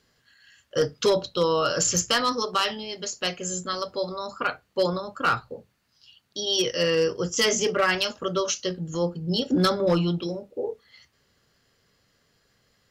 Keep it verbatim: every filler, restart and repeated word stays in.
Тобто система глобальної безпеки зазнала повного, повного краху. І е, оце зібрання впродовж тих двох днів, на мою думку,